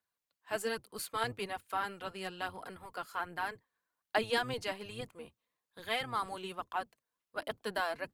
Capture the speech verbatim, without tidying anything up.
حضرت عثمان بن عفان رضی اللہ عنہ کا خاندان ایام جاہلیت میں غیر معمولی وقعت و اقتدار رکھتا